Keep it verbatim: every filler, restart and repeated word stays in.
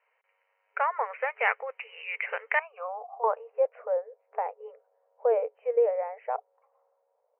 高锰酸钾固体与纯甘油或一些醇反应会剧烈燃烧。